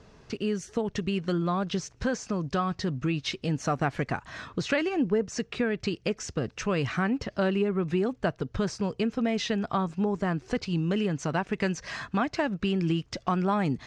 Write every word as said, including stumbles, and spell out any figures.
is thought to be the largest personal data breach in South Africa. Australian web security expert Troy Hunt earlier revealed that the personal information of more than thirty million South Africans might have been leaked online.